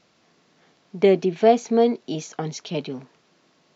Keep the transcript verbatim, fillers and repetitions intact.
the divestment is on schedule